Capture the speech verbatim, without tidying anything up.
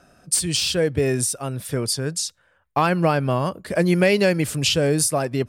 to Showbiz Unfiltered. I'm Ryan Mark, and you may know me from shows like The